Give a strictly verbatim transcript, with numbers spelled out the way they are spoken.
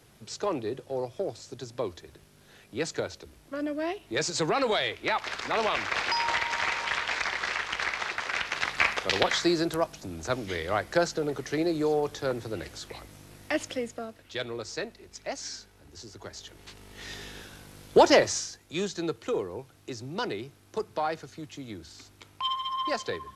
Absconded or a horse that has bolted? Yes, Kirsten. Runaway? Yes, it's a runaway. Yep, another one. Got to watch these interruptions, haven't we? All right, Kirsten and Katrina, your turn for the next one. S, please, Bob. General assent, it's S, and this is the question. What S, used in the plural, is money put by for future use? Yes, David.